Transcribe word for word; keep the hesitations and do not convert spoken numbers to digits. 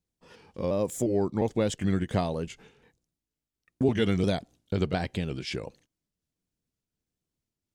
uh, for Northwest Community College. We'll get into that at the back end of the show.